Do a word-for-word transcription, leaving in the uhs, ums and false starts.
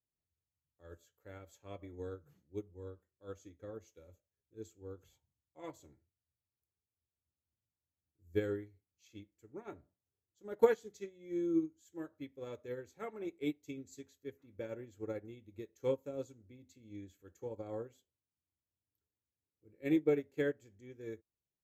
arts, crafts, hobby work, woodwork, R C car stuff, this works awesome. Very cheap to run. So my question to you smart people out there is, how many eighteen six fifty batteries would I need to get twelve thousand B T Us for twelve hours? Would anybody care to do the